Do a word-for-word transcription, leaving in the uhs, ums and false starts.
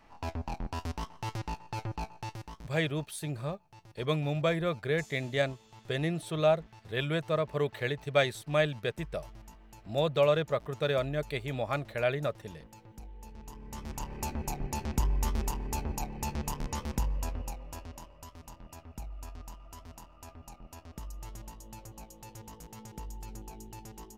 ଭାଇ ରୂପ୍ ସିଂହ ଏବଂ ମୁମ୍ବାଇର ଗ୍ରେଟ୍ ଇଣ୍ଡିଆନ୍ ପେନିନ୍‌ସୁଲାର୍ ରେଲୱେ ତରଫରୁ ଖେଳିଥିବା ଇସ୍ମାଇଲ୍ ବ୍ୟତୀତ ମୋ ଦଳରେ ପ୍ରକୃତରେ ଅନ୍ୟ କେହି ମହାନ ଖେଳାଳି ନଥିଲେ ।